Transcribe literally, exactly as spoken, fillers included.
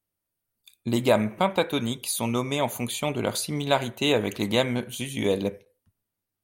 Les gammes pentatoniques sont nommées en fonction de leur similarité avec les gammes usuelles.